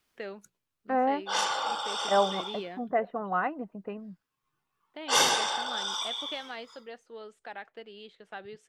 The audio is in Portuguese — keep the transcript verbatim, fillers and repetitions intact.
Então, não é. sei, não sei se é um, poderia. É um teste online, assim, tem... Tem, tem teste online. É porque é mais sobre as suas características, sabe?